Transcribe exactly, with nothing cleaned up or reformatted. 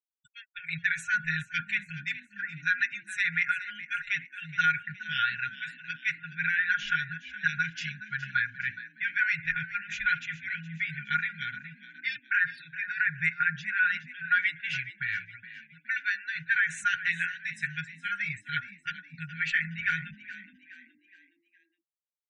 Interessante del pacchetto di Internet insieme al nuovo pacchetto Dark Fire. Questo pacchetto verrà rilasciato già dal cinque novembre e ovviamente appena uscirà ci farò un video al riguardo. Il prezzo che dovrebbe aggirare intorno ai venticinque euro. Quello che a noi interessa è la notizia in basso a destra, appunto dove c'è indicato